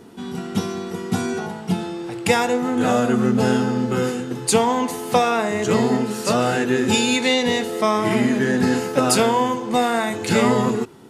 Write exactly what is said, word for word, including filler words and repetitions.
I gotta remember, gotta remember don't fight don't it, fight it, even if I, even if I don't like don't it.